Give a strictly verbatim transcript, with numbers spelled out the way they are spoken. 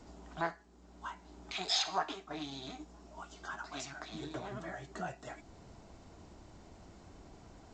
What? Oh, you got away. You're doing very good there.